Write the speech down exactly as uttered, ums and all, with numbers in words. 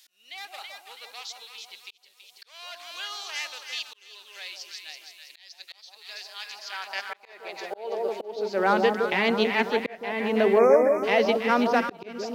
Never will the gospel be defeated. God will have a people who will praise his name. And as the gospel goes out in South Africa against all of the forces around it, and in Africa and in the world, as it comes up against